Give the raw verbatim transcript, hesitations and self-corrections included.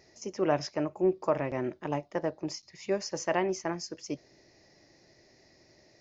Els titulars que no concórreguen a l'acte de constitució cessaran i seran substituïts.